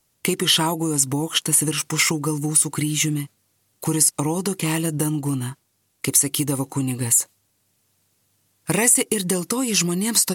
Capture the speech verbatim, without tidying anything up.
kaip išaugo jos bokštas virš pušų galvų su kryžiumi, kuris rodo kelią danguna, kaip sakydavo kunigas. Rasi ir dėl to jį žmonėms